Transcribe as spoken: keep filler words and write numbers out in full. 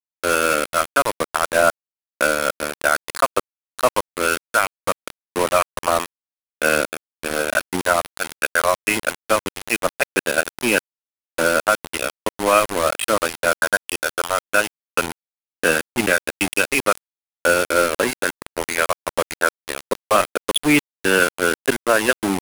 اعترضت على يعني خفض خفض سعر الدولار امام الدينار العراقي. النظام ايضا اكد اهميه هذه الخطوه واشار الى مناهج الازمات لا يمكن الى نتيجه. ايضا رئيس الجمهوريه رحب بهذه الخطوه. التصويت سلفا يقوي